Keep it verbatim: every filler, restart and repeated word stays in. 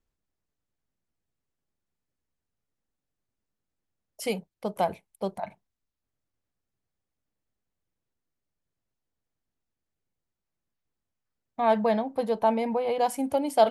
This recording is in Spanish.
Sí, total, total. Ay, bueno, pues yo también voy a ir a sintonizar